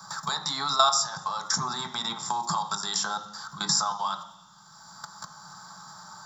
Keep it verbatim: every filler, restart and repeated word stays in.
When did you last have a truly meaningful conversation with someone?